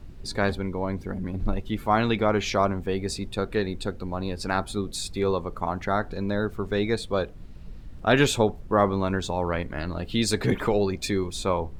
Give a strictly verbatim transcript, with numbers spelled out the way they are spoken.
this guy's been going through. I mean, like, he finally got his shot in Vegas. He took it. He took the money. It's an absolute steal of a contract in there for Vegas. But I just hope Robin Lehner's all right, man. Like, he's a good goalie too. So